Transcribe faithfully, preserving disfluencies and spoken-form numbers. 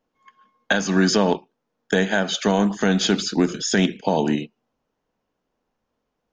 As a result, they have strong friendships with Saint Pauli.